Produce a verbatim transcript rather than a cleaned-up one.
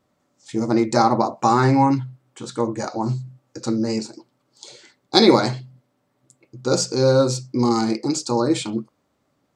If you have any doubt about buying one, just go get one. It's amazing. Anyway, this is my installation